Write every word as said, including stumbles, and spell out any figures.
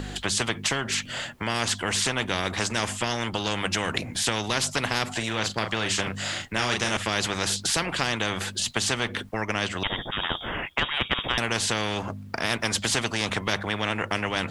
specific church, mosque, or synagogue has now fallen below majority. So less than half the U S population now identifies with a, some kind of specific organized religion. Canada, so and, and specifically in Quebec, and we went under underwent